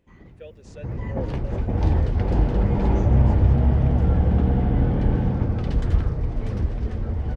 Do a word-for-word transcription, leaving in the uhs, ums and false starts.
He felt his sudden